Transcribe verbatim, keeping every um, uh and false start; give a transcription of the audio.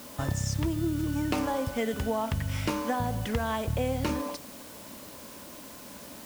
I'd swing his light-headed walk, the dry air